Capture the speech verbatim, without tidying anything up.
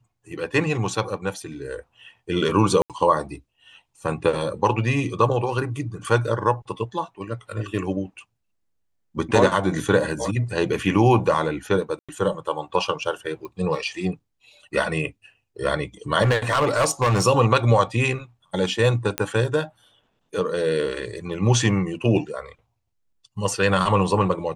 يبقى تنهي المسابقه بنفس الرولز او القواعد دي. فانت برضو دي ده موضوع غريب جدا، فجاه الرابطه تطلع تقول لك هنلغي الهبوط، بالتالي برضه عدد الفرق هتزيد، هيبقى في لود على الفرق، بدل الفرق من تمنتاشر مش عارف هيبقوا اتنين وعشرين. يعني يعني مع انك عامل اصلا نظام المجموعتين علشان تتفادى آه، ان الموسم يطول. يعني مصر هنا عملوا نظام المجموعتين